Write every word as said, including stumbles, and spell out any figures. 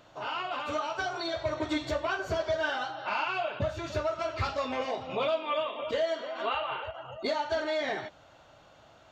जो आदरणीय पण कुछ चव्हाण साहेबांना पशु संवर्धन खातो म्हणो म्हणो म्हणो के वा वा ये आदरणीय